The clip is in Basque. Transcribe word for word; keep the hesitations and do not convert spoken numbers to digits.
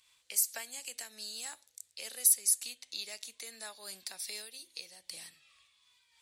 Ezpainak eta mihia erre zaizkit irakiten dagoen kafe hori edatean.